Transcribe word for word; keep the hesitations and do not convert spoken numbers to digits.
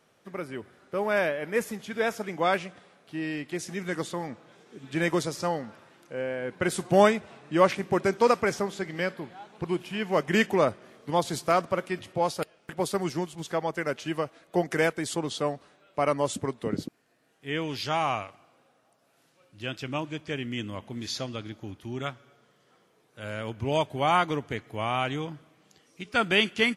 no Brasil. Então, é, é nesse sentido, é essa linguagem que, que esse nível de negociação, de negociação é, pressupõe, e eu acho que é importante toda a pressão do segmento produtivo, agrícola do nosso Estado, para que a gente possa, que possamos juntos buscar uma alternativa concreta e solução para nossos produtores. Eu já, de antemão, determino a Comissão da Agricultura, eh, o Bloco Agropecuário e também quem